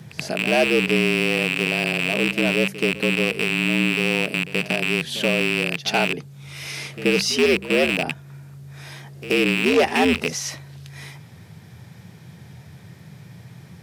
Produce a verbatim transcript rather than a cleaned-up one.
has hablado de, de la, la última vez que todo el mundo empezó a decir soy uh, Charlie. Pero si recuerda, el día antes